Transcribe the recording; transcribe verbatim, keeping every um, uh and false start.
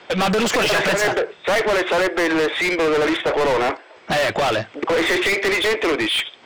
Ma Berlusconi ci apprezza. Sai quale sarebbe il simbolo della lista Corona? Eh, quale? Se sei intelligente lo dici.